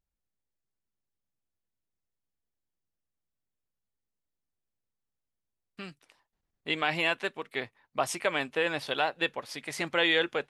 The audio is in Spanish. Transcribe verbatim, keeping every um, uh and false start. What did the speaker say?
Hmm. Imagínate porque básicamente Venezuela de por sí que siempre ha vivido el, pet-